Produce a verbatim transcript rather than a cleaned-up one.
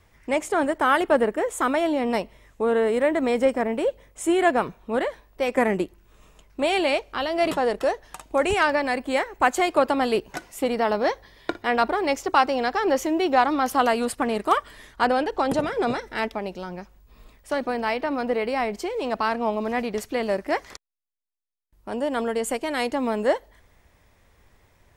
Next வந்து தாளிப்பதற்கு சமையல் எண்ணெய் ஒரு இரண்டு மேஜை கரண்டி, சீரகம் ஒரு தேக்கரண்டி. மேலே அலங்கரிப்பதற்கு பொடியாக நறுக்கிய பச்சை கொத்தமல்லி சிறிதளவு. அண்ட் அப்புறம் நெக்ஸ்ட் பார்த்தீங்கன்னாக்கா அந்த சிந்தி கரம் மசாலா யூஸ் பண்ணியிருக்கோம், அது வந்து கொஞ்சமாக நம்ம ஆட் பண்ணிக்கலாங்க. ஸோ இப்போ இந்த ஐட்டம் வந்து ரெடி ஆகிடுச்சு. நீங்கள் பாருங்கள், உங்கள் முன்னாடி டிஸ்பிளேல இருக்குது. வந்து நம்மளுடைய செகண்ட் ஐட்டம் வந்து